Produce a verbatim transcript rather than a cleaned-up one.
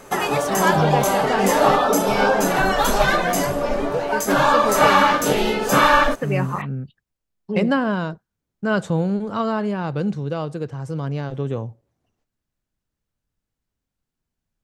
特别好。嗯，哎，那那从澳大利亚本土到这个塔斯马尼亚有多久？